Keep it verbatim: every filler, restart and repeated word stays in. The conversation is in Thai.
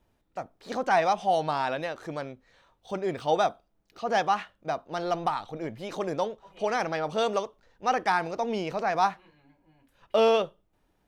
แต่พี่เข้าใจว่าพอมาแล้วเนี่ยคือมันคนอื่นเขาแบบเข้าใจปะแบบมันลำบากคนอื่นพี่คนอื่นต้องโพสหน้าทำไมมาเพิ่มแล้วมาตรการมันก็ต้องมีเข้าใจปะเออ